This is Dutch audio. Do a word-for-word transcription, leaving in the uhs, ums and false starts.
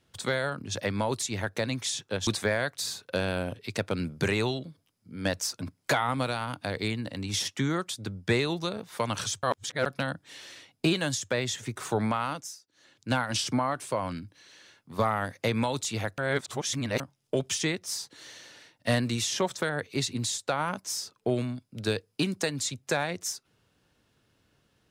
software, dus emotieherkenningssoftware, uh, goed werkt. Uh, ik heb een bril met een camera erin en die stuurt de beelden van een gesprekspartner in een specifiek formaat naar een smartphone waar emotieherkenning op zit. En die software is in staat om de intensiteit